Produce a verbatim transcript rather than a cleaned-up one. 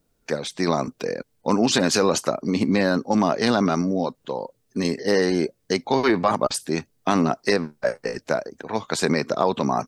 hyökkäystilanteen on usein sellaista, mihin meidän oma elämänmuoto niin ei, ei kovin vahvasti anna eväitä, rohkaise meitä automaattisesti